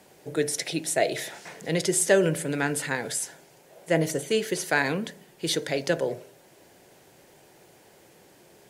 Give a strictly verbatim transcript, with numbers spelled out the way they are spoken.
goods to keep safe, and it is stolen from the man's house. Then if the thief is found, he shall pay double.